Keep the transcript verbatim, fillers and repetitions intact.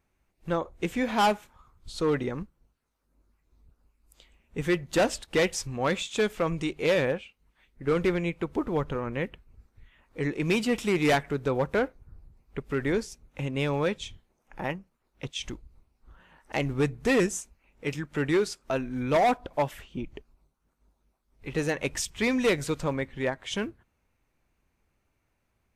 Now if you have sodium, if it just gets moisture from the air, you don't even need to put water on it, it will immediately react with the water to produce N A O H and H two. And with this, it will produce a lot of heat. It is an extremely exothermic reaction.